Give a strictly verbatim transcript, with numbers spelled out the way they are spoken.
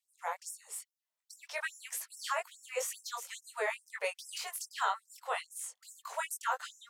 practices. You're giving you high-quality essentials anywhere in your vacations to come. Quince. Quince dot com.